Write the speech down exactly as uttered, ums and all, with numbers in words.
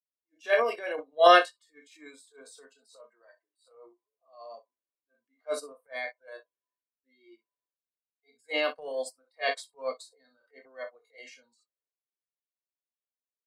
you're generally going to want to choose to search in subdirectory. So uh, because of the fact that the examples, the textbooks, and the paper replications